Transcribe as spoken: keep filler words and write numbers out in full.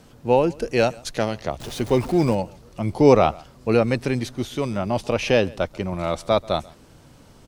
Volt e ha scavalcato. Se qualcuno ancora voleva mettere in discussione la nostra scelta, che non era stata